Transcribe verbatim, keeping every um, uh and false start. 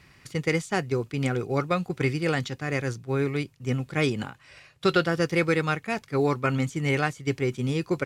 Este interesat de opinia lui Orban cu privire la încetarea războiului din Ucraina. Totodată trebuie remarcat că Orban menține relații de prietenie cu